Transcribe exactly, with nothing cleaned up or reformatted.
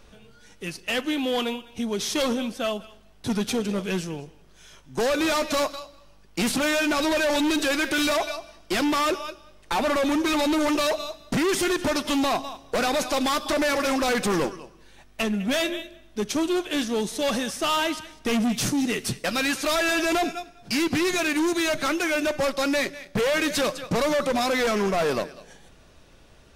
is every morning he would show himself to the children of Israel. Goliath ഇസ്രായേലിന് അതുവരെ ഒന്നും ചെയ്തിട്ടില്ല. എന്നാൽ അവരുടെ മുൻപിൽ വന്നുകൊണ്ട് ഭീഷണിപ്പെടുത്തുന്ന ഒരവസ്ഥ മാത്രമേ അവിടെ ഉണ്ടായിട്ടുള്ളൂ. And when the children of Israel saw his size, they retreated. എന്നാൽ ഇസ്രായേൽ ജനം ഈ ഭീകര രൂപിയെ കണ്ടു കഴിഞ്ഞപ്പോൾ തന്നെ പേടിച്ച് പുറകോട്ട് മാറുകയാണ് ഉണ്ടായത്.